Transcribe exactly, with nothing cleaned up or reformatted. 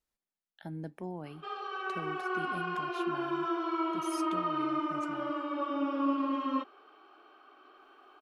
and the boy told the Englishman the story of his life.